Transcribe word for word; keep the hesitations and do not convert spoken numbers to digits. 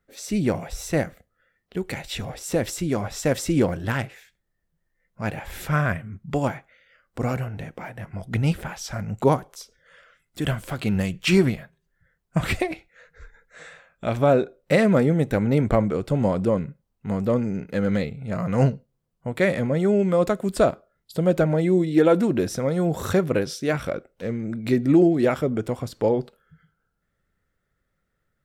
See yourself. Look at yourself. See yourself. See your life. What a fine boy brought on there by the magnificent gods. Dude, I'm fucking Nigerian. אוקיי? אבל הם היו מתאמנים פעם באותו מועדון. מועדון אם אם איי, יענו. אוקיי? הם היו מאותה קבוצה. זאת אומרת, הם היו ילדודס. הם היו חבר'ס יחד. הם גדלו יחד בתוך הספורט.